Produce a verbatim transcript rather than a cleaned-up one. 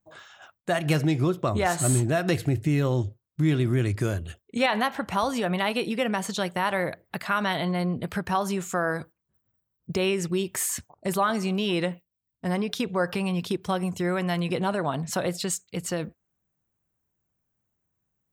that gives me goosebumps. Yes. I mean, that makes me feel really, really good. Yeah. And that propels you. I mean, I get, you get a message like that or a comment, and then it propels you for days, weeks, as long as you need. And then you keep working and you keep plugging through, and then you get another one. So it's just, it's a,